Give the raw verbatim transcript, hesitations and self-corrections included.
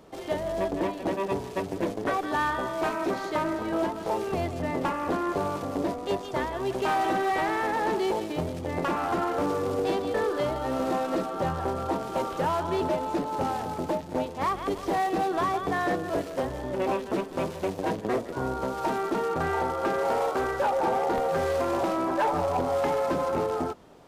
I'd like to show you what you're missing. Each time we get around it kissing. If the living room is dark, if dog begins to bark, we have to turn the lights on for